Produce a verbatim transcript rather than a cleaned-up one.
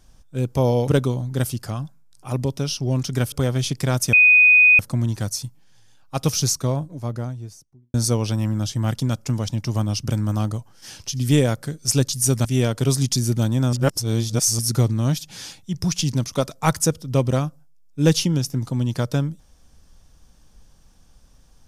po dobrego grafika, albo też łączy grafik, pojawia się kreacja w komunikacji. A to wszystko, uwaga, jest spójne z założeniami naszej marki, nad czym właśnie czuwa nasz brand Manago. Czyli wie, jak zlecić zadanie, wie, jak rozliczyć zadanie, nazwać zgodność i puścić na przykład akcept, dobra, lecimy z tym komunikatem.